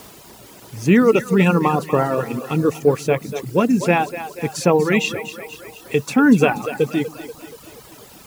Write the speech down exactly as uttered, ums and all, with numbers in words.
Zero to three hundred miles per hour in under four seconds. What is that acceleration? It turns out that the